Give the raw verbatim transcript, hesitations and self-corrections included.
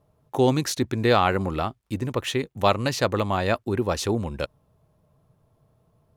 Comic സ്ട്രിപ്പിന്റെ ആഴമുള്ള, ഇതിന് പക്ഷേ വർണ്ണശബളമായ ഒരു വശവുമുണ്ട്.